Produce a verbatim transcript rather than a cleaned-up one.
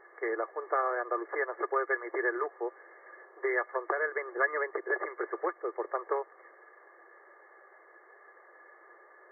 que la Junta de Andalucía no se puede permitir el lujo de afrontar el, el año veintitrés sin presupuesto, y por tanto